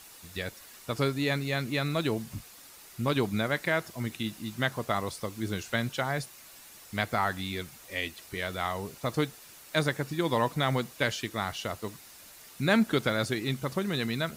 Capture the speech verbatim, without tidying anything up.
egyet. Tehát, hogy ilyen, ilyen, ilyen nagyobb, nagyobb neveket, amik így, így meghatároztak bizonyos franchise-t, Metal Gear egy például. Tehát, hogy ezeket így odaraknám, hogy tessék, lássátok. Nem kötelező, én, tehát hogy mondjam, én nem,